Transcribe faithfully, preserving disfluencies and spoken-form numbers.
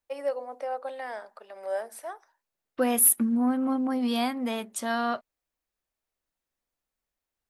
Ido, ¿cómo te va con la, con la mudanza? Pues muy, muy, muy bien. De hecho,